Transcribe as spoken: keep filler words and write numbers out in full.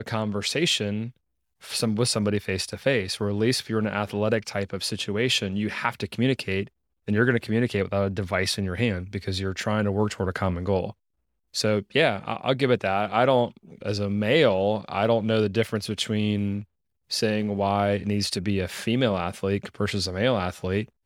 a conversation some with somebody face to face, or at least if you're in an athletic type of situation, you have to communicate, and you're going to communicate without a device in your hand because you're trying to work toward a common goal. So yeah, I'll give it that. I don't, as a male, I don't know the difference between saying why it needs to be a female athlete versus a male athlete.